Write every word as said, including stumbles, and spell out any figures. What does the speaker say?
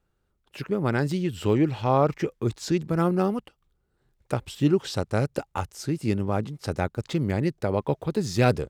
ژٕ چھکھٕ مےٚ ونان ز یہ زٲویُل ہار چھ أتھۍ سۭتۍ بناونہٕ آمت؟ تفصیلُک سطح تہٕ اتھ سۭتۍ ینہٕ واجیٚنۍ صداقت چھ میانہ توقع کھۄتہٕ زیادٕ۔